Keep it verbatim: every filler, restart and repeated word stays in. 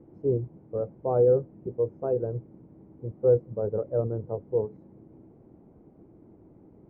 See, for a fire, people silent, impressed by their elemental force.